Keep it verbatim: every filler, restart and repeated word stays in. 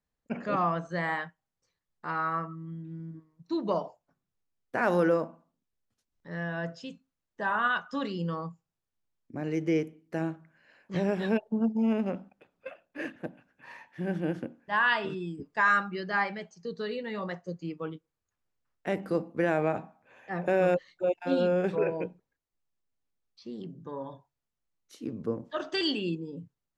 Cose. Um, tubo. Tavolo, Eh, città. Torino. maledetta. Dai, cambio, dai, metti tu Torino, io metto Tivoli. Ecco, brava. Ecco. Eh, eh, Cibo. Cibo. cibo. Tortellini.